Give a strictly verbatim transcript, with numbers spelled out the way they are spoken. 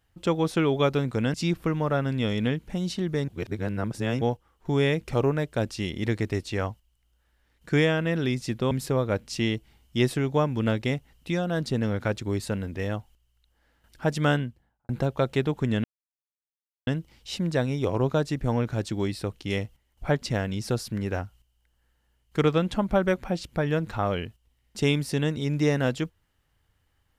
저곳을 오가던 그는 지 풀머라는 여인을 펜실베니아에 남았고 후에 결혼에까지 이르게 되지요. 그의 아내 리지도 홈스와 같이 예술과 문학에 뛰어난 재능을 가지고 있었는데요. 하지만 안타깝게도 그녀는 심장에 여러 가지 병을 가지고 있었기에 활체한이 있었습니다. 그러던 천팔백팔십팔 년 가을, 제임스는 인디애나주